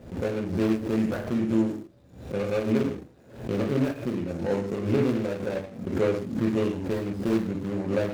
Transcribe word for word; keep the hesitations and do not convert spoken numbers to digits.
then they came back into uh, living. You know, inactive and also living like that, because people who came and stayed with you would like